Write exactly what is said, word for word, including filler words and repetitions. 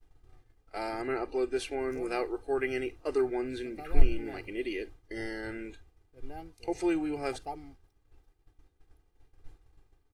Uh, I'm going to upload this one without recording any other ones in between, like an idiot, and hopefully we will have